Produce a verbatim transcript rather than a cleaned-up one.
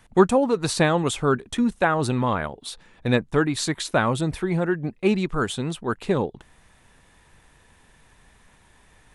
We're told that the sound was heard two thousand miles and that thirty-six thousand three hundred eighty persons were killed.